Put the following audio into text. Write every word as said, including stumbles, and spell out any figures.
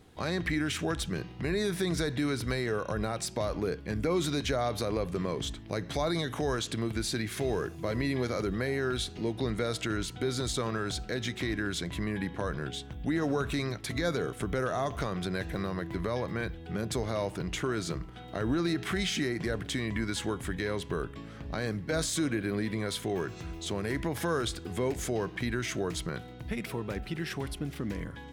I am Peter Schwartzman. Many of the things I do as mayor are not spotlit, and those are the jobs I love the most, like plotting a course to move the city forward by meeting with other mayors, local investors, business owners, educators, and community partners. We are working together for better outcomes in economic development, mental health, and tourism. I really appreciate the opportunity to do this work for Galesburg. I am best suited in leading us forward. So on April first, vote for Peter Schwartzman. Paid for by Peter Schwartzman for mayor.